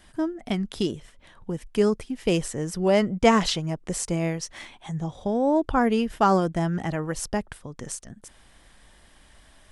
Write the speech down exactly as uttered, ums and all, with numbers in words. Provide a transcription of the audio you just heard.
Malcolm and Keith, with guilty faces, went dashing up the stairs, and the whole party followed them at a respectful distance.